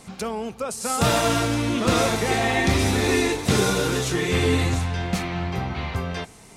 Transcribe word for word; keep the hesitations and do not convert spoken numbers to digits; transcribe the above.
Don't the sun, sun look angry through the trees?